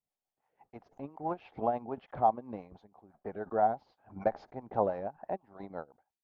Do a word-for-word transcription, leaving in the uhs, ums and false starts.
Its English language common names include bittergrass, Mexican calea, and dreamherb.